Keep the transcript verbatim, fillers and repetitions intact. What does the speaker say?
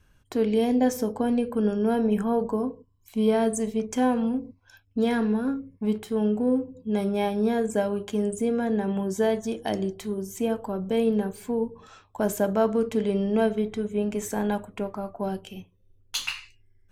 Tulienda sokoni kununua mihogo, viazi vitamu, nyama, vitunguu na nyanya za wiki nzima, na muuzaji alituuzia kwa bei nafuu kwa sababu tulinunua vitu vingi sana kutoka kwake.